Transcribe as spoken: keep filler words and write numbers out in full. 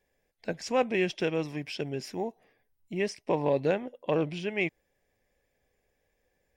Tak słaby jeszcze rozwój przemysłu jest powodem olbrzymiej